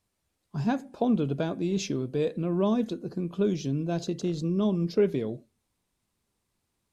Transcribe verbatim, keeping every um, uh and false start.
I have pondered about the issue a bit and arrived at the conclusion that it is non-trivial.